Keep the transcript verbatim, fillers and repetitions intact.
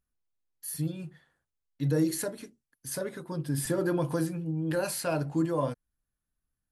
sim. E daí, sabe que sabe o que aconteceu? Deu uma coisa engraçada, curiosa.